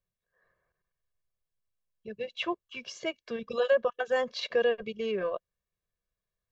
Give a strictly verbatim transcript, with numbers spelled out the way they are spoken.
Ya böyle çok yüksek duygulara bazen çıkarabiliyor.